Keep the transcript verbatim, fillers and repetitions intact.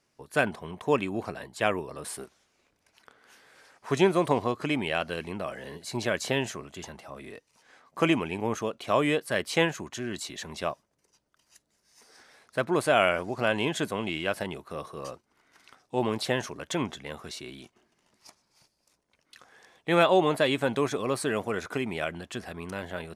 赞同脱离乌克兰加入俄罗斯。普京总统和克里米亚的领导人星期二签署了这项条约。克里姆林宫说，条约在签署之日起生效。在布鲁塞尔，乌克兰临时总理亚塞纽克和欧盟签署了政治联合协议。另外，欧盟在一份都是俄罗斯人或者是克里米亚人的制裁名单上有